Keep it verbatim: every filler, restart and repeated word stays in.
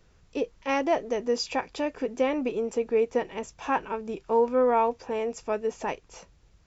It added that the structure could then be integrated as part of the overall plans for the site